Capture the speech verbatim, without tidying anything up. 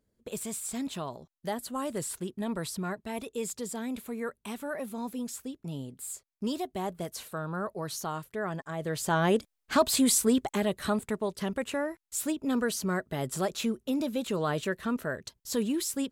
It's essential. That's why the Sleep Number Smart Bed is designed for your ever-evolving sleep needs. Need a bed that's firmer or softer on either side? Helps you sleep at a comfortable temperature? Sleep Number Smart Beds let you individualize your comfort, so you sleep